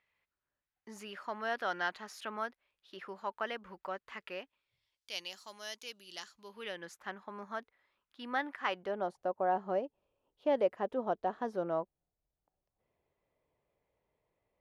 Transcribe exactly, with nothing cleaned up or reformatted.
যি সময়ত অনাথাশ্ৰমত শিশুসকলে ভোকত থাকে তেনে সময়তে বিলাসবহুল অনুষ্ঠানসমূহত কিমান খাদ্য নষ্ট কৰা হয় সেয়া দেখাটো হতাশাজনক।